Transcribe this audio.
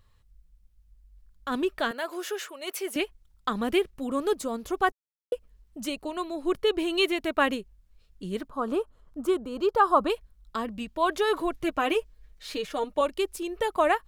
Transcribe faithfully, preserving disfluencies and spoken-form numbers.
আমি কানাঘুষো শুনেছি যে আমাদের পুরনো যন্ত্রপাতি যে কোনো মুহূর্তে ভেঙে যেতে পারে। এর ফলে যে দেরিটা হবে আর বিপর্যয় ঘটতে পারে সে সম্পর্কে চিন্তা করা